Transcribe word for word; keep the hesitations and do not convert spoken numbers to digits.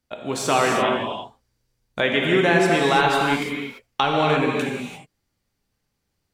was Sarri Ball. Like, if you had asked me last week, I wanted him to